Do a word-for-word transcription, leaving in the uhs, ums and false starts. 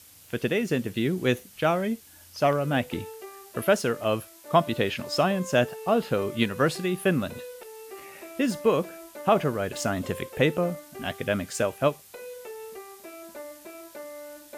for today's interview with Jari Saramäki, Professor of Computational Science at Aalto University, Finland. His book, How to Write a Scientific Paper, an Academic Self-Help